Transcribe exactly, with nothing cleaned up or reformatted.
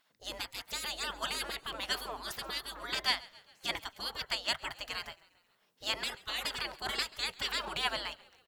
இந்த கச்சேரியில் ஒலியமைப்பு மிகவும் மோசமாக உள்ளது. எனக்கு கோபத்தை ஏற்படுத்துகிறது. என்னால் பாடகரின் குரலை கேட்கவே முடியவில்லை.